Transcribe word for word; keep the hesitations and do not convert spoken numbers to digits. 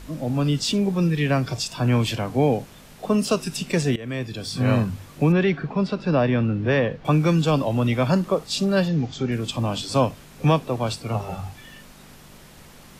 어머니 친구분들이랑 같이 다녀오시라고 콘서트 티켓을 예매해드렸어요. 음. 오늘이 그 콘서트 날이었는데 방금 전 어머니가 한껏 신나신 목소리로 전화하셔서 고맙다고 하시더라고요. 아.